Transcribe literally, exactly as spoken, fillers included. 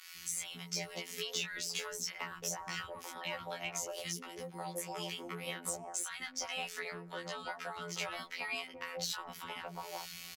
Same intuitive features, trusted apps, and powerful analytics used by the world's leading brands. Sign up today for your one dollar per month trial period at Shopify dot com.